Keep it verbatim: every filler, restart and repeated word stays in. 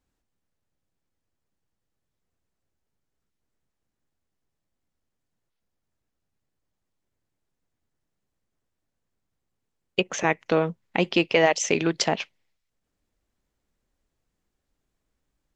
Exacto, hay que quedarse y luchar.